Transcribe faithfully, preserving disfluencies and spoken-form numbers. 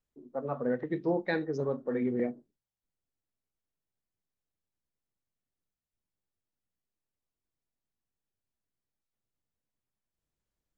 करना पड़ेगा, क्योंकि दो कैम की जरूरत पड़ेगी भैया।